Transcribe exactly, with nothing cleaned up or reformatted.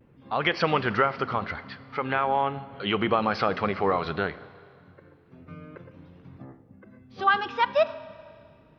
I'll get someone to draft the contract. From now on, you'll be by my side twenty-four hours a day. So I'm accepted?